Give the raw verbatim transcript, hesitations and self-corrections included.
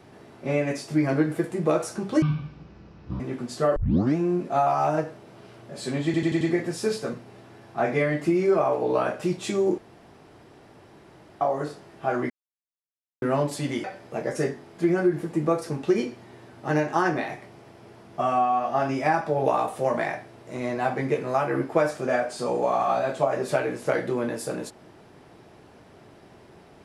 and it's three hundred fifty bucks complete. And you can start uh, as soon as you, you, you get the system. I guarantee you, I will uh, teach you hours how to record your own C D. Like I said, three hundred fifty bucks complete on an iMac, uh, on the Apple uh, format. And I've been getting a lot of requests for that, so uh, that's why I decided to start doing this on this.